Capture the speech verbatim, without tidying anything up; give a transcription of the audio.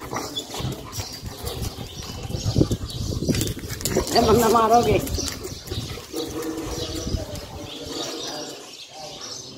मम्मा मारोगे।